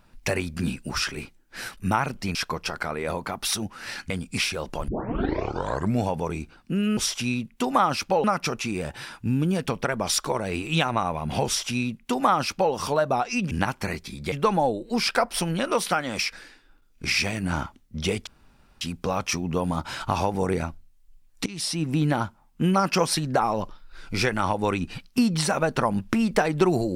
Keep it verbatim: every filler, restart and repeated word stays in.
Tri dni ušli. Martinško čakal jeho kapsu, deň išiel po ňu. Mu hovorí, hostí, tu máš pol, na čo ti je? Mne to treba skorej, ja mávam hostí, tu máš pol chleba, iď na tretí deň domov, už kapsu nedostaneš. Žena, deti plačú doma a hovoria, ty si vina, na čo si dal? Žena hovorí, iď za vetrom, pýtaj druhú.